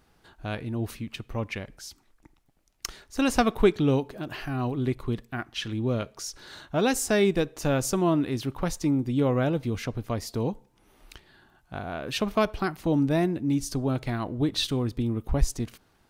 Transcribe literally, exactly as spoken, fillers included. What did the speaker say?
uh, in all future projects. So let's have a quick look at how Liquid actually works. Uh, let's say that uh, someone is requesting the U R L of your Shopify store. Uh, Shopify platform then needs to work out which store is being requested